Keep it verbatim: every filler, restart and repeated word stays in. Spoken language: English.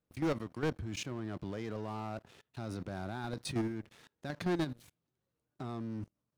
If you have a grip who's showing up late a lot, has a bad attitude, that kind of um,